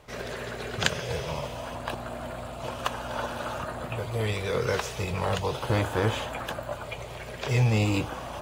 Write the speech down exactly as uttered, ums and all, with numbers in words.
But there you go, that's the marbled crayfish in the